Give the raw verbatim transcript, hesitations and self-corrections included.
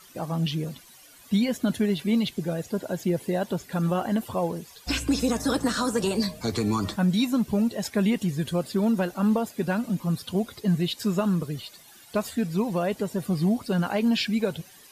arrangiert. Die ist natürlich wenig begeistert, als sie erfährt, dass Canva eine Frau ist. Lasst mich wieder zurück nach Hause gehen. Halt den Mund. An diesem Punkt eskaliert die Situation, weil Ambers Gedankenkonstrukt in sich zusammenbricht. Das führt so weit, dass er versucht, seine eigene Schwiegertochter